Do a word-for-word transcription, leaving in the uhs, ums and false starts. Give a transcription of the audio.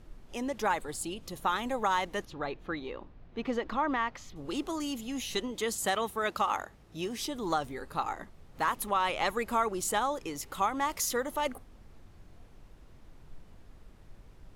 in the driver's seat to find a ride that's right for you. Because at CarMax, we believe you shouldn't just settle for a car. You should love your car. That's why every car we sell is CarMax certified